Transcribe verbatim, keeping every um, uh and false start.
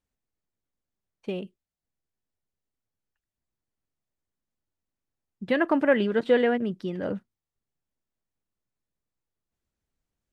Sí. Yo no compro libros, yo leo en mi Kindle.